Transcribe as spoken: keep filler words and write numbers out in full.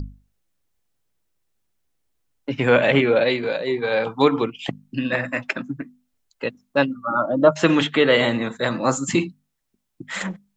ايوه ايوه ايوه ايوه بلبل. لا، كان كان استنى، نفس المشكله يعني، فاهم قصدي.